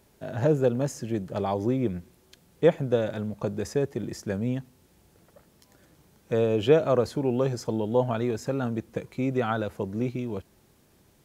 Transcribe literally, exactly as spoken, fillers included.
هذا المسجد العظيم إحدى المقدسات الإسلامية، جاء رسول الله صلى الله عليه وسلم بالتأكيد على فضله